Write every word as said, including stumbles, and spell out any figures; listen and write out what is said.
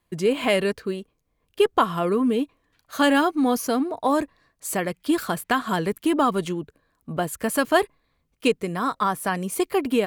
مجھے حیرت ہوئی کہ پہاڑوں میں خراب موسم اور سڑک کی خستہ حالت کے باوجود بس کا سفر کتنا آسانی سے کٹ گیا!